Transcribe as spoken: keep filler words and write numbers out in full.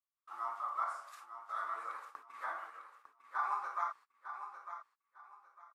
tanggal empat belas tanggal tanggal ikan. Namun tetap namun tetap namun tetap